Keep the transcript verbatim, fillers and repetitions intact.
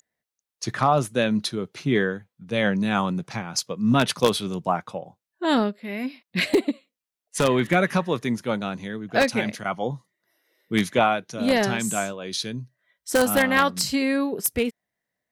to cause them to appear there now in the past, but much closer to the black hole. Oh, okay. So we've got a couple of things going on here. We've got okay. time travel. We've got uh, yes. time dilation. So is there um, now two space